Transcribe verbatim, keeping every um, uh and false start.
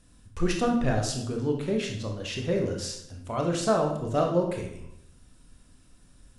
Pushed on past some good locations on the Chehalis and farther south without locating.